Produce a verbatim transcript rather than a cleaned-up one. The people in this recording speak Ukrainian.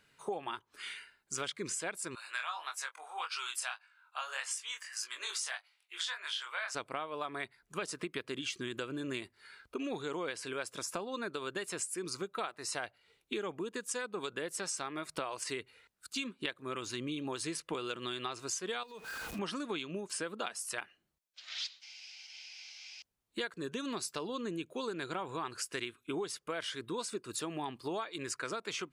Хома. З важким серцем генерал на це погоджується, але світ змінився і вже не живе за правилами двадцятип'ятирічної давнини. Тому герою Сильвестра Сталлоне доведеться з цим звикатися. І робити це доведеться саме в Талсі. Втім, як ми розуміємо зі спойлерної назви серіалу, можливо, йому все вдасться. Як не дивно, Сталлоне ніколи не грав гангстерів. І ось перший досвід у цьому амплуа, і не сказати, щоб